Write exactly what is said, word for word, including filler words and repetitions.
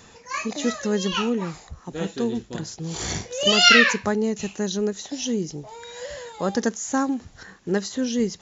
и чувствовать боли, а потом проснуться. Смотреть и понять, это же на всю жизнь. Вот этот сам на всю жизнь.